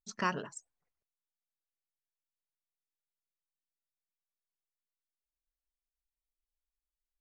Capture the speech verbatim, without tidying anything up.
buscarlas.